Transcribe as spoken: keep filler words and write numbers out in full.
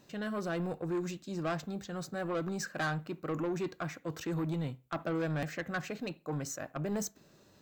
zájmu o využití zvláštní přenosné volební schránky prodloužit až o tři hodiny. Apelujeme však na všechny komise, aby nes